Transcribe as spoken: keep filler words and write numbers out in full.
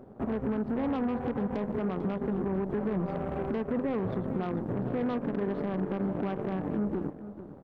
Recomençarem el nostre contacte amb els nostres beguts agents. Recordeu, sisplau, estem al carrer de Sant Antoni quatre, Antic.